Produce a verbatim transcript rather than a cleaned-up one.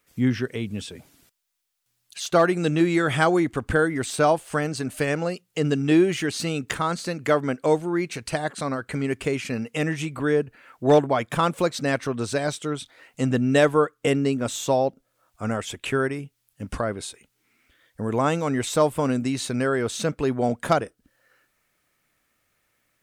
use your agency. Starting the new year, how will you prepare yourself, friends, and family? In the news, you're seeing constant government overreach, attacks on our communication and energy grid, worldwide conflicts, natural disasters, and the never-ending assault on our security and privacy. And relying on your cell phone in these scenarios simply won't cut it.